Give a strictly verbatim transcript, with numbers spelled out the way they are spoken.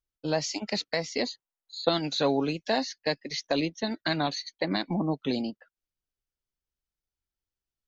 Les cinc espècies són zeolites que cristal·litzen en el sistema monoclínic.